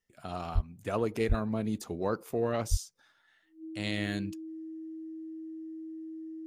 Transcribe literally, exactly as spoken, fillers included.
um, delegate our money to work for us. And